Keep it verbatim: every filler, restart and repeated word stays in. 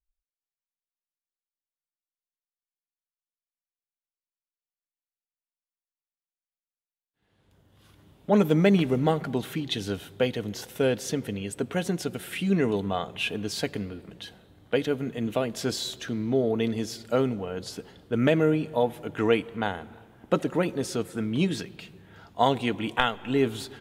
One of the many remarkable features of Beethoven's Third Symphony is the presence of a funeral march in the second movement. Beethoven invites us to mourn, in his own words, the memory of a great man. But the greatness of the music arguably outlives